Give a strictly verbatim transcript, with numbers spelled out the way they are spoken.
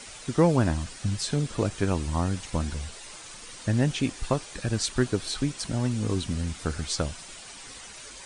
The girl went out and soon collected a large bundle, and then she plucked at a sprig of sweet-smelling rosemary for herself.